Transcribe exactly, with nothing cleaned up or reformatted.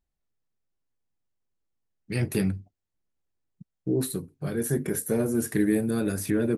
Entiendo. Justo, parece que estás describiendo a la ciudad de